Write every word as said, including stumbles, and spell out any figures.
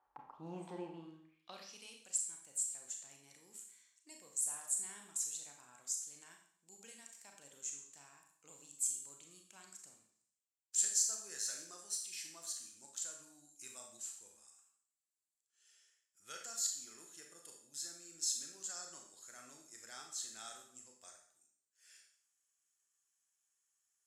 Jízlivý. Orchidej prsnatec Traunsteinerův nebo vzácná masožravá rostlina, bublinatka bledožlutá, lovící vodní plankton. Představuje zajímavosti šumavských mokřadů Iva Bufková. Vltavský luh je proto územím s mimořádnou ochranou i v rámci národního parku.